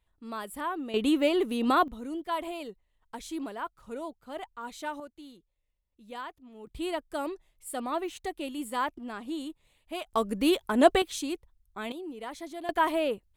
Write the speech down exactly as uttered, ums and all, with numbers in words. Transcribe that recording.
माझा मेडीवेल विमा भरून काढेल अशी मला खरोखर आशा होती. यात मोठी रक्कम समाविष्ट केली जात नाही हे अगदी अनपेक्षित आणि निराशाजनक आहे.